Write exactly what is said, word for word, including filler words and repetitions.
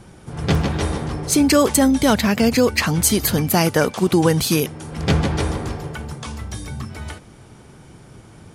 新州将调查该州长期存在的孤独问题。